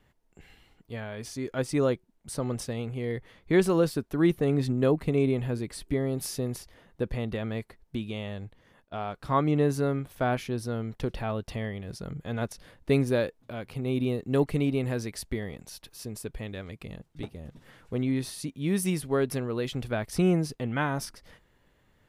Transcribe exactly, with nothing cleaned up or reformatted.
yeah, I see. I see like someone saying here. Here's a list of three things no Canadian has experienced since the pandemic began. Uh, communism, fascism, totalitarianism, and that's things that uh, Canadian no Canadian has experienced since the pandemic an- began. When you see, use these words in relation to vaccines and masks,